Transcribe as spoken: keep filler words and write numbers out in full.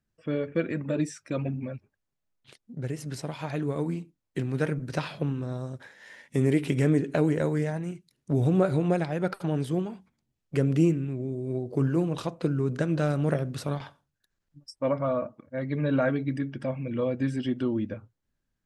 في فرقة باريس كمجمل؟ باريس بصراحة حلوة قوي. المدرب بتاعهم آه، انريكي جامد قوي قوي يعني. وهم هم لعيبة كمنظومة جامدين، وكلهم الخط اللي قدام ده مرعب بصراحة. الصراحة عجبني اللاعب الجديد بتاعهم اللي هو ديزري دوي ده.